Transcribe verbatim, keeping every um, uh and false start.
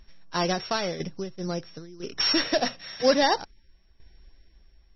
I got fired within like three weeks. What happened?